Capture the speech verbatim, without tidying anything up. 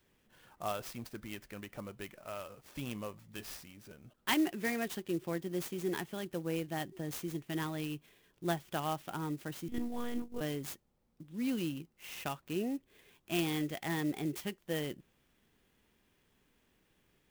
uh, seems to be it's going to become a big uh, theme of this season. I'm very much looking forward to this season. I feel like the way that the season finale left off um, for season one was really shocking, and um, and took the